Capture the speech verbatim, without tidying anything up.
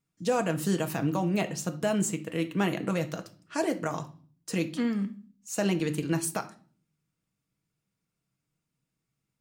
gör den fyra, fem gånger så att den sitter i ryggmärgen. Då vet du att här är ett bra tryck. Mm. Sen lägger vi till nästa.